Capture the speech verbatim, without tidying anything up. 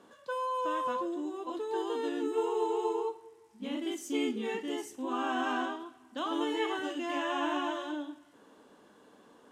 Partout autour de nous, il y a des signes d'espoir dans les regards.